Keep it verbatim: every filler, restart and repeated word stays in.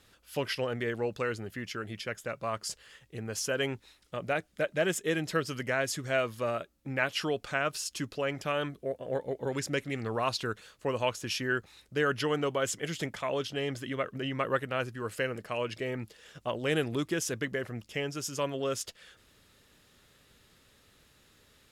functional N B A role players in the future, and he checks that box in the setting. Uh, that, that that is it in terms of the guys who have uh, natural paths to playing time, or, or, or at least making even the roster for the Hawks this year. They are joined, though, by some interesting college names that you might that you might recognize if you were a fan of the college game. Uh, Landon Lucas, a big man from Kansas, is on the list.